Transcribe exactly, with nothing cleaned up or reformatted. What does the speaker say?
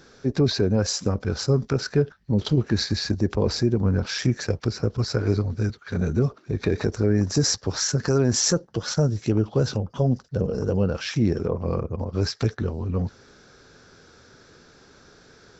est au Sénat assistant personne parce qu'on trouve que c'est, c'est dépassé la monarchie, que ça n'a pas, pas sa raison d'être au Canada, et que quatre-vingt-dix pour cent, quatre-vingt-sept pour cent des Québécois sont contre la, la monarchie, alors euh, on respecte leur volonté.